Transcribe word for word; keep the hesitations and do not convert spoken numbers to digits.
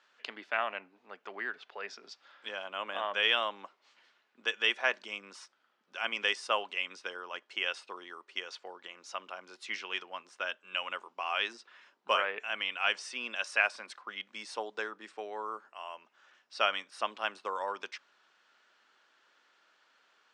can be found in like the weirdest places. Yeah, I know, man. Um, they um, they, they've had games. I mean, they sell games there like P S three or P S four games. Sometimes it's usually the ones that no one ever buys. But right. I mean, I've seen Assassin's Creed be sold there before. Um, so I mean, sometimes there are the. Tr-